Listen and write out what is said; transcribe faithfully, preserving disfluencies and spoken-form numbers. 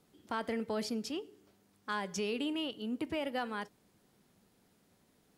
పాత్రను పోషించి ఆ జేడీని ఇంటి పేరుగా మార్చి